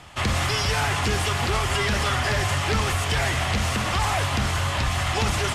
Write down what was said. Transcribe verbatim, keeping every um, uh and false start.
The act is approaching and there is no escape. I must